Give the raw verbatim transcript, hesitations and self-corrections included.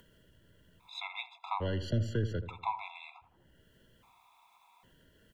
Ce mythe travaille sans cesse à tout embellir.